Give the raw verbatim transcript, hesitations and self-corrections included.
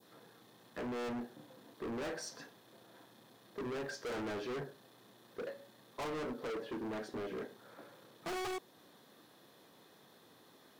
And then the next, the next uh, measure, the, I'll go ahead and play through the next measure.